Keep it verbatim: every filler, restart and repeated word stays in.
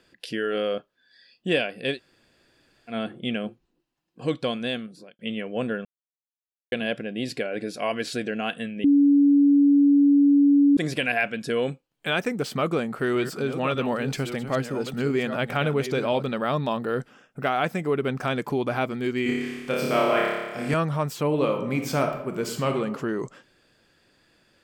Akira. Yeah, it kind of, you know, hooked on them. It's like, and, you know, wondering what's going to happen to these guys, because obviously they're not in the... Things going to happen to them. And I think the smuggling crew is, is one of the more interesting parts of this movie, and I kind of wish they'd all been around longer. Like, I think it would have been kind of cool to have a movie that's about, like, a young Han Solo meets up with this smuggling crew.